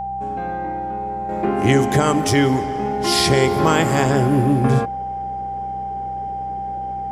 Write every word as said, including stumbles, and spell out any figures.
You've come to shake my hand.